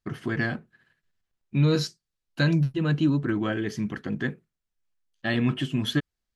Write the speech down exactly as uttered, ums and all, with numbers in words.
por fuera. No es tan llamativo, pero igual es importante. Hay muchos museos